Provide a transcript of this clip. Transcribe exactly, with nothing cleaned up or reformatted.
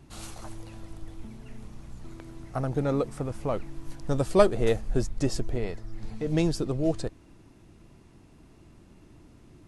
And I'm going to look for the float. Now the float here has disappeared. It means that the water